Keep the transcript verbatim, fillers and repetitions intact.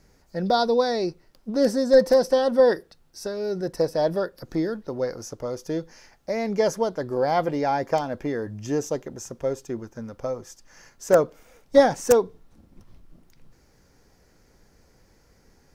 And by the way, this is a test advert. So the test advert appeared the way it was supposed to. And guess what? The gravity icon appeared just like it was supposed to within the post. So yeah, so